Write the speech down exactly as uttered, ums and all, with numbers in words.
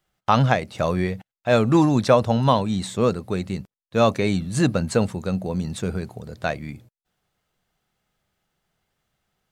航海条约，还有陆路交通贸易所有的规定，都要给予日本政府跟国民最惠国的待遇。